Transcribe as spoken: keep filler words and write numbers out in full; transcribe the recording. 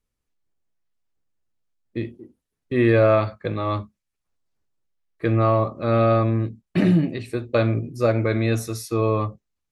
I- Ja, genau, genau. Ähm, ich würde beim sagen, bei mir ist es so.